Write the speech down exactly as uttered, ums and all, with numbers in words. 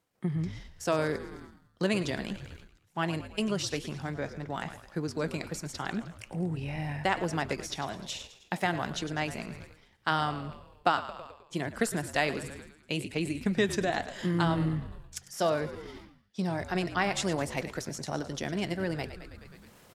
Mm-hmm. So living in Germany, finding an English-speaking home birth midwife who was working at Christmas time. Oh, yeah. That was my biggest challenge. I found one. She was amazing. Um, but, you know, Christmas Day was easy peasy compared to that. Mm. Um, so, you know, I mean, I actually always hated Christmas until I lived in Germany. It never really made